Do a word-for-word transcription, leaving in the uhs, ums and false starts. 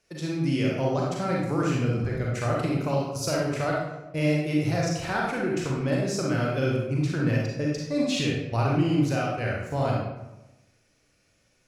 Imagine the electronic version of the pickup truck, and you call it the Cybertruck, and it has captured a tremendous amount of internet attention. A lot of memes out there, fun.